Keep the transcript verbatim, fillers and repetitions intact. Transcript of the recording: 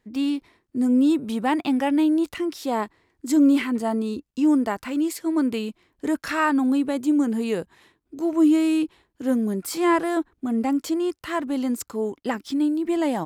दि नोंनि बिबान एंगारनायनि थांखिया जोंनि हान्जानि इयुन दाथायनि सोमोन्दै रोखा नङै बायदि मोनहोयो, गुबैयै रोंमोनथि आरो मोनदांथिनि थार बेलेन्सखौ लाखिनायनि बेलायाव।